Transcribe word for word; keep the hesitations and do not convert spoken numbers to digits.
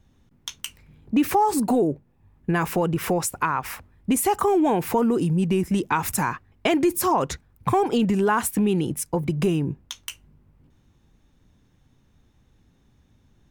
The first goal na for the first half. The second one follow immediately after, and the third come in the last minutes of the game.